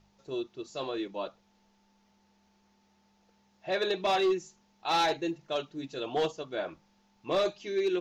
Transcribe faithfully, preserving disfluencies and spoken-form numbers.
to, to some of you, but heavenly bodies are identical to each other, most of them. Mercury, look